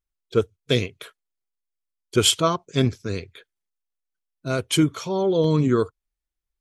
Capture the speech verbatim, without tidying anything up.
to think, to stop and think, uh, to call on your